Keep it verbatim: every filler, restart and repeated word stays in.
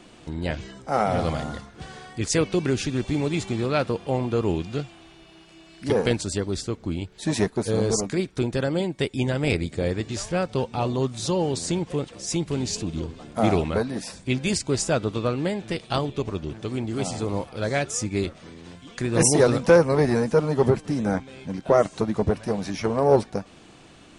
Ah. Il sei ottobre è uscito il primo disco intitolato On the Road, che yeah. penso sia questo qui, sì, sì, è questo eh, scritto interamente in America e registrato allo Zoo Symphony, Symphony Studio ah, di Roma. Bellissimo. Il disco è stato totalmente autoprodotto, quindi questi ah. sono ragazzi che credono eh sì, molto all'interno, vedi, all'interno di copertina, nel quarto di copertina, come si diceva una volta,